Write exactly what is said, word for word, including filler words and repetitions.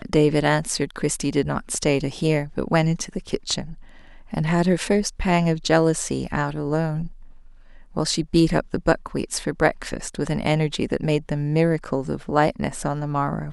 David answered Christy did not stay to hear, but went into the kitchen, and had her first pang of jealousy out alone, while she beat up the buckwheats for breakfast with an energy that made them miracles of lightness on the morrow.